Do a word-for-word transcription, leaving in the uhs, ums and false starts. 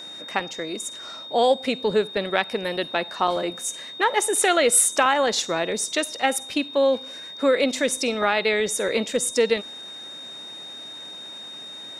countries, all people who've been recommended by colleagues, not necessarily as stylish writers, just as people who are interesting writers or interested in